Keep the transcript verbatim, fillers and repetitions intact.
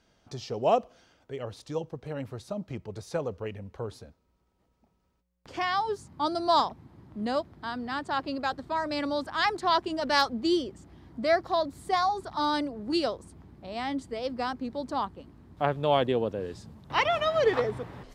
to show up, they are still preparing for some people to celebrate in person. Cows on the mall. Nope, I'm not talking about the farm animals. I'm talking about these. They're called cells on wheels, and they've got people talking. I have no idea what that is. I don't know what it is.